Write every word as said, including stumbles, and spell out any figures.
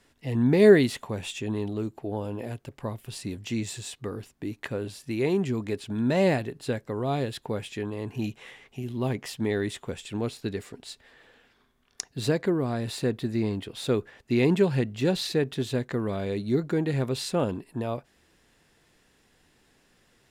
And Mary's question in Luke one at the prophecy of Jesus' birth, because the angel gets mad at Zechariah's question and he, he likes Mary's question. What's the difference? Zechariah said to the angel, so the angel had just said to Zechariah, you're going to have a son. Now,